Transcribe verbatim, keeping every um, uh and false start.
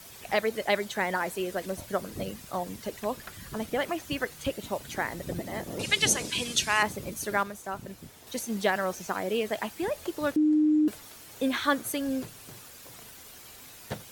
every every trend I see is like most predominantly on TikTok, and I feel like my favorite TikTok trend at the minute, or even just like Pinterest and Instagram and stuff, and just in general society, is like I feel like people are enhancing